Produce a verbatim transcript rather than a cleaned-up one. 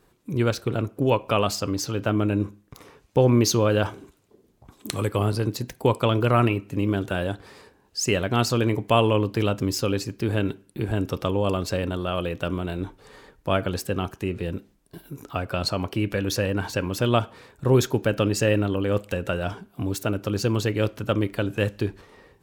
Jyväskylän Kuokkalassa, missä oli tämmöinen pommisuoja, olikohan se nyt sitten Kuokkalan graniitti nimeltään, ja siellä kanssa oli niinku palloilutilat, missä oli sitten yhden, yhden tota luolan seinällä oli tämmöinen paikallisten aktiivien aikaan saama kiipeilyseinä. Semmoisella ruiskubetoniseinällä oli otteita, ja muistan, että oli semmoisiakin otteita, mikä oli tehty